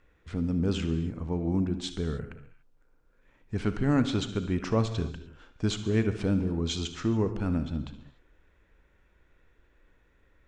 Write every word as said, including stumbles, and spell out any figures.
from the misery of a wounded spirit. If appearances could be trusted, this great offender was as true a penitent